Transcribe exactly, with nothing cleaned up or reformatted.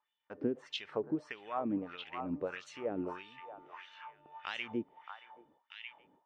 atât ce făcuse oamenilor din împărăția lui, a ridicat